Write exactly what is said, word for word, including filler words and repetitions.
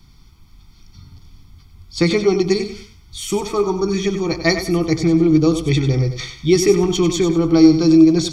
section twenty-three, suit for compensation for acts not actionable without special damage, ये सिर्फ उन suit से ऊपर अप्लाई होता है जिनके अंदर